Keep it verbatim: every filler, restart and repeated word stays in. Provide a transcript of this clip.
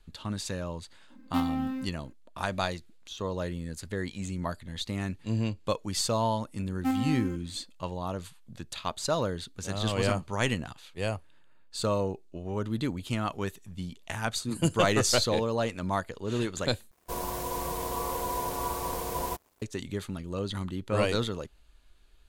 a ton of sales. Um, you know, I buy solar lighting. It's a very easy market to understand. Mm-hmm. But we saw in the reviews of a lot of the top sellers was that it just oh, wasn't yeah. bright enough. Yeah. So what did we do? We came out with the absolute brightest right. solar light in the market. Literally, it was like that you get from like Lowe's or Home Depot. Right. Those are like